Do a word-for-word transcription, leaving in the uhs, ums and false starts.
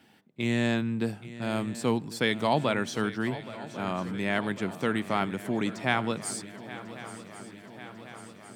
And um, so, say a gallbladder surgery, um, the average of thirty-five to forty tablets